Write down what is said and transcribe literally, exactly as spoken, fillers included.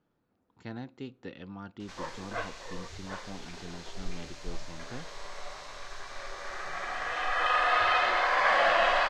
Can I take the M R T to Johns Hopkins Singapore International Medical Centre?